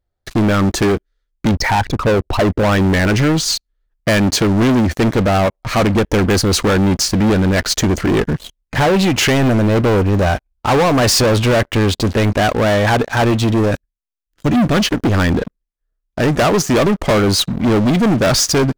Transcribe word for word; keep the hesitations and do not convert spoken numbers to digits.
them to be tactical pipeline managers and to really think about how to get their business where it needs to be in the next two to three years. How did you train them and able to do that? I want my sales directors to think that way. How did, how did you do that? Putting budget behind it. I think that was the other part is, you know, we've invested